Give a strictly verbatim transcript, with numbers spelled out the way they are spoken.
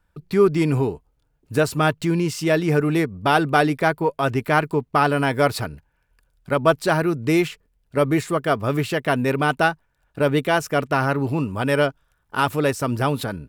त्यो दिन हो जसमा ट्युनिसियालीहरूले बालबालिकाको अधिकारको पालना गर्छन् र बच्चाहरू देश र विश्वका भविष्यका निर्माता र विकासकर्ताहरू हुन् भनेर आफूलाई सम्झाउँछन्।